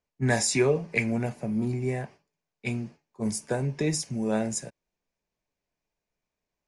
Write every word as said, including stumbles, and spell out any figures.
Nació en una familia en constantes mudanzas.